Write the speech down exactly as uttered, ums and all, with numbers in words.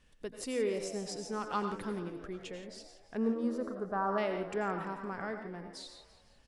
But seriousness is not unbecoming in preachers, and the music of the ballet would drown half my arguments.